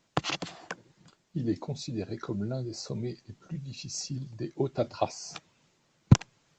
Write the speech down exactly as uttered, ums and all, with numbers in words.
Il est considéré comme l'un des sommets les plus difficiles des Hautes Tatras.